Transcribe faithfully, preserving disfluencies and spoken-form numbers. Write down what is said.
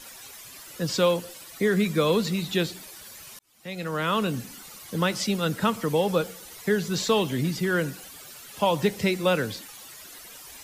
And so here he goes. He's just hanging around, and it might seem uncomfortable, but here's the soldier. He's hearing Paul dictate letters.